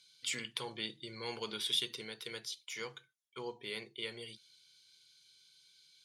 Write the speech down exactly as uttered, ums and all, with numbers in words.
Betül Tanbay est membre de sociétés mathématiques turques, européennes et américaines.